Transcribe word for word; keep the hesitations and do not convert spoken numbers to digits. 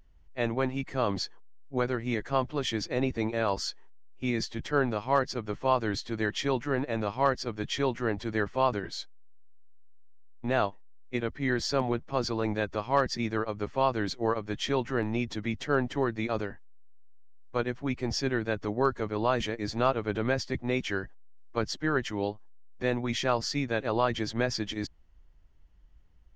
And when he comes, whether he accomplishes anything else, he is to turn the hearts of the fathers to their children and the hearts of the children to their fathers. Now, it appears somewhat puzzling that the hearts either of the fathers or of the children need to be turned toward the other. But if we consider that the work of Elijah is not of a domestic nature, but spiritual, then we shall see that Elijah's message is